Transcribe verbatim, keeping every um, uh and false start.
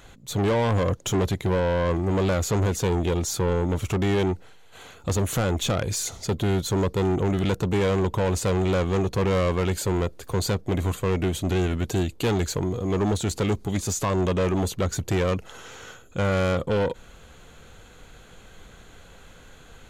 som jag har hört, som jag tycker var, när man läser om Hells Angels, så man förstår, det är ju en, alltså en franchise. Så att du, som att en, om du vill etablera en lokal seven eleven, då tar du över liksom ett koncept, men det är fortfarande du som driver butiken liksom. Men då måste du ställa upp på vissa standarder, du måste bli accepterad. Uh, och